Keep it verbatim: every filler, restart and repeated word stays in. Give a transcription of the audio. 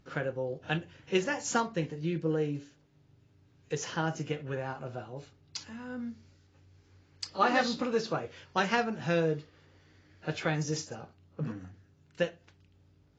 credible. And is that something that you believe is hard to get without a Valve? Um, I haven't, put it this way, I haven't heard a transistor mm. that